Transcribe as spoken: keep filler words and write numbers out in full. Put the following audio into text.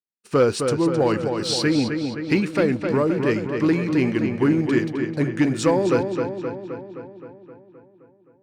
First to arrive at the scene, he found Brody bleeding and wounded, and Gonzalez